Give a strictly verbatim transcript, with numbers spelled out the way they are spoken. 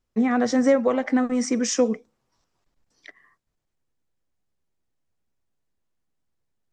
يعني علشان زي ما بقولك ناوي يسيب الشغل.